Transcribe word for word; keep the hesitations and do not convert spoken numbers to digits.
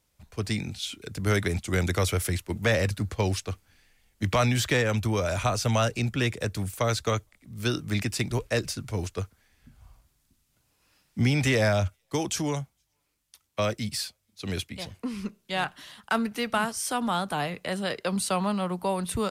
på din... Det behøver ikke være Instagram, det kan også være Facebook. Hvad er det, du poster? Vi er bare nysgerrige, om du har så meget indblik, at du faktisk godt ved, hvilke ting du altid poster. Mine, det er gåture og is, som jeg spiser. Ja, ja. Jamen, det er bare så meget dig. Altså, om sommeren, når du går en tur,